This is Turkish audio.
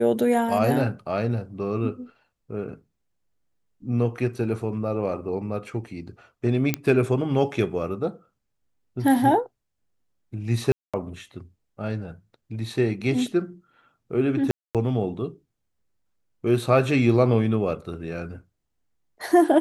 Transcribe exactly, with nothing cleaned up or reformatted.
yani. Aynen, aynen doğru. Ee, Nokia telefonlar vardı. Onlar çok iyiydi. Benim ilk telefonum Nokia bu arada. Hı hı. Lise almıştım. Aynen. Liseye geçtim. Öyle bir telefonum oldu. Böyle sadece yılan oyunu vardı yani.